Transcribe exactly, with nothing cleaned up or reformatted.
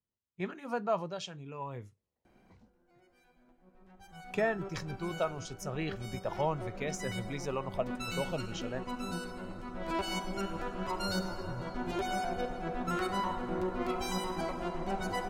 אם אני עובד בעבודה שאני לא אוהב, כן, תכנתו אותנו שצריך וביטחון וכסף, ובלי זה לא נוכל לקנות אוכל ולשלם.